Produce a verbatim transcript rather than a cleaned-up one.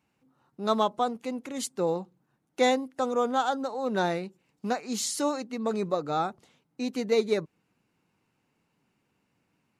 nga mapan ken Kristo, ken kang ronaan na unay, nga iso iti mangibaga, iti deye